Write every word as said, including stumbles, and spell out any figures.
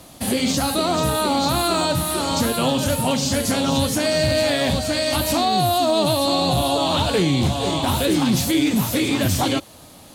می شود جنازه پشت جنازه عطاری در تکبیر پیر صدا